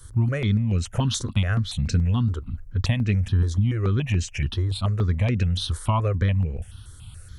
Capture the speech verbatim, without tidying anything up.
Romain was constantly absent in London, attending to his new religious duties under the guidance of Father Benwolf.